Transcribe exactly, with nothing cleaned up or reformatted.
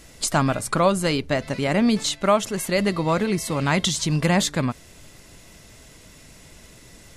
Tamara Skroza i Petar Jeremić prošle srede govorili su o najčešćim greškama